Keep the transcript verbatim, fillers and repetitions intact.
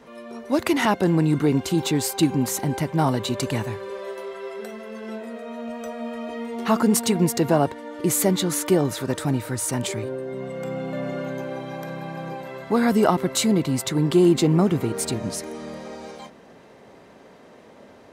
What can happen when you bring teachers, students, and technology together? How can students develop essential skills for the twenty-first century? Where are the opportunities to engage and motivate students?